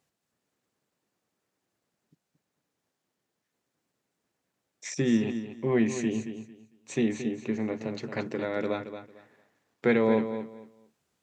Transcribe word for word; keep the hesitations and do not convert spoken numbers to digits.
Sí, uy, sí. Sí, sí, que suena tan chocante, la verdad. Pero